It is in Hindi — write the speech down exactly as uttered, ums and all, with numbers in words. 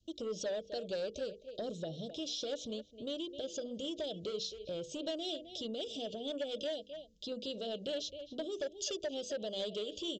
एक रिजॉर्ट पर गए थे और वहाँ के शेफ ने मेरी पसंदीदा डिश ऐसी बनाई कि मैं हैरान रह गया, क्योंकि वह डिश बहुत अच्छी तरह से बनाई गई थी।